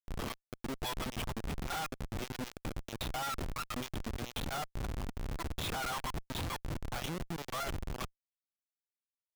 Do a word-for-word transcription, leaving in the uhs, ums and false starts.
Será uma